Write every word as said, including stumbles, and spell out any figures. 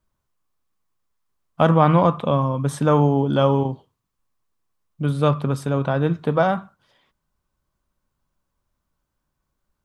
اربع نقط اه، بس لو لو بالظبط، بس لو تعادلت بقى.